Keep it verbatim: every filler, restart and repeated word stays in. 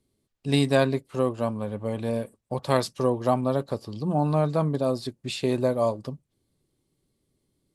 Liderlik programları, böyle o tarz programlara katıldım. Onlardan birazcık bir şeyler aldım.